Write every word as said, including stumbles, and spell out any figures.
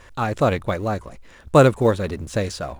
I thought it quite likely, but of course I didn't say so.